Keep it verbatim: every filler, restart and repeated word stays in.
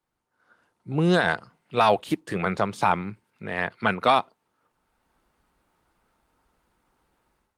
เมื่อเราคิดถึงมันซ้ำๆนะฮะมันก็